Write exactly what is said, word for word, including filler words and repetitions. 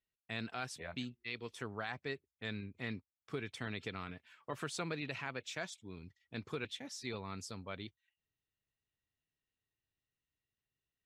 and us yeah. being able to wrap it and, and put a tourniquet on it, or for somebody to have a chest wound and put a chest seal on somebody.